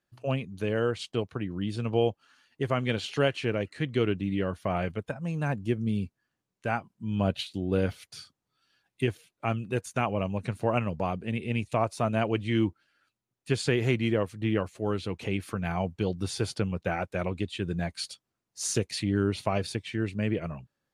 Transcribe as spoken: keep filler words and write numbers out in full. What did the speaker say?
point there still pretty reasonable. If I'm going to stretch it, I could go to D D R five, but that may not give me that much lift. If I'm, that's not what I'm looking for. I don't know, Bob, any, any thoughts on that? Would you just say, hey, D D R D D R four is okay for now, build the system with that. That'll get you the next six years, five, six years, maybe. I don't know.